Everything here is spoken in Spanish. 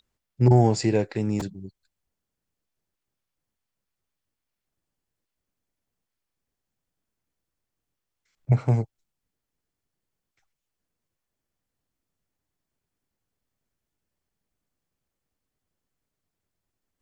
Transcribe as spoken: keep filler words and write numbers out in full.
No, si era Clint Eastwood.